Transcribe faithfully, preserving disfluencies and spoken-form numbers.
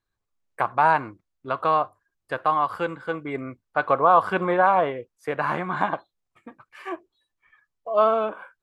กลับบ้านแล้วก็จะต้องเอาขึ้นเครื่องบินปรากฏว่าเอาขึ้นไม่ได้เสียดายมากเออ